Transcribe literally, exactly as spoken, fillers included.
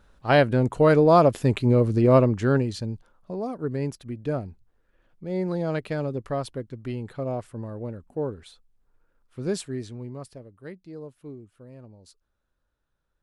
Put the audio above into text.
I have done quite a lot of thinking over the autumn journeys, and a lot remains to be done, mainly on account of the prospect of being cut off from our winter quarters. For this reason, we must have a great deal of food for animals